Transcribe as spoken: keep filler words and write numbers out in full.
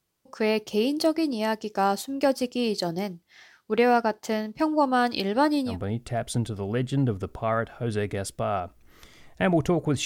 그의 개인적인 이야기가 숨겨지기 이전엔 우리와 같은 평범한 일반인이 Albany taps into the legend of the pirate Jose Gaspar. And we'll talk with